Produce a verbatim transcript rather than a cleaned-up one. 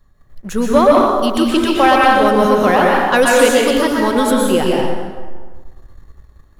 ধ্ৰুৱ, ইটো সিটো কৰাটো বন্ধ কৰা আৰু শ্ৰেণীকোঠাত মনোযোগ দিয়া।